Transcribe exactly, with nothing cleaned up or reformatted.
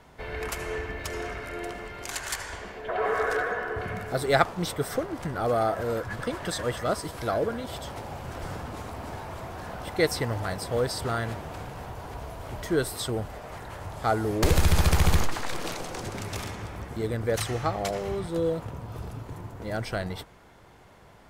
Also ihr habt mich gefunden, aber äh, bringt es euch was? Ich glaube nicht. Ich gehe jetzt hier nochmal ins Häuslein. Die Tür ist zu. Hallo? Irgendwer zu Hause? Nee, anscheinend nicht.